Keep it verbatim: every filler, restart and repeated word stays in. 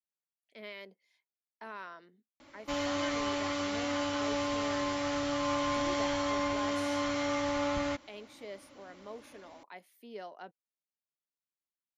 And um, I find that the more I can do that, the less anxious or emotional I feel about